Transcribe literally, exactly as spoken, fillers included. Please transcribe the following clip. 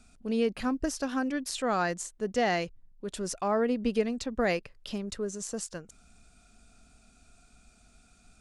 When he had compassed a hundred strides, the day, which was already beginning to break, came to his assistance.